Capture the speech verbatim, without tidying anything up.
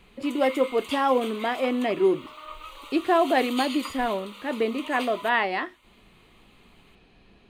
Tidwa chopo town ma en Nairobi. Ikawo gari madhi town ka bendi kalo dhaya